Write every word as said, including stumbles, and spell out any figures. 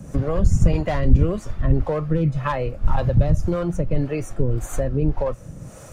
Andrews, Saint Andrews and Coatbridge High are the best known secondary schools serving Coatbridge.